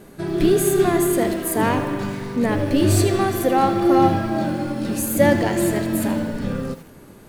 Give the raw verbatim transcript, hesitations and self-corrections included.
Pisma srca napišimo z roko iz vsega srca.